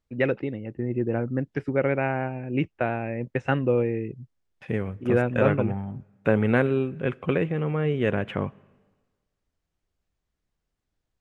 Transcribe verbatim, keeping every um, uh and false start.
ya lo tiene, ya tiene literalmente su carrera lista, empezando eh, Sí, pues, y entonces dan- era dándole. como terminar el, el colegio nomás y ya era chao.